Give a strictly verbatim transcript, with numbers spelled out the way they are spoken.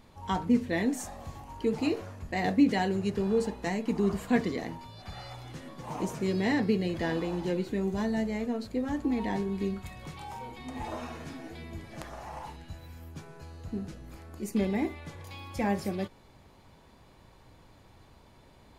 आप भी फ्रेंड्स, क्योंकि मैं अभी डालूंगी तो हो सकता है कि दूध फट जाए, इसलिए मैं अभी नहीं डाल रही हूँ। जब इसमें उबाल आ जाएगा उसके बाद मैं डालूंगी। इसमें मैं चार चम्मच